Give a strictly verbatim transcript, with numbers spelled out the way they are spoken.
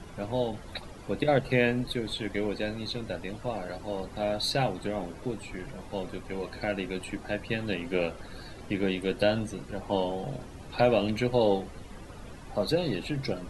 然后我第二天就是给我家庭医生打电话，然后他下午就让我过去，然后就给我开了一个去拍片的一个一个一个单子，然后拍完了之后，好像也是转